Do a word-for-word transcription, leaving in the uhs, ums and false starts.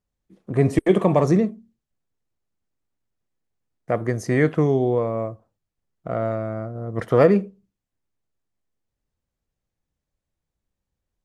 جنسيته كان برازيلي؟ طب جنسيته آه آه برتغالي؟